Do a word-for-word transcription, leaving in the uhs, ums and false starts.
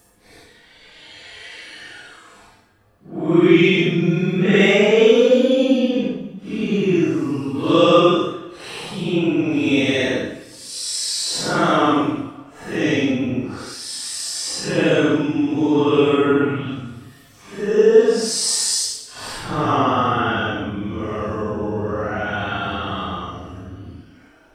We may be looking at something similar this time around.